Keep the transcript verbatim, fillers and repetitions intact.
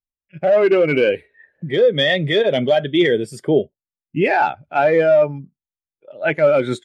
How are we doing today? Good, man. Good. I'm glad to be here. This is cool. Yeah, I um, like I was just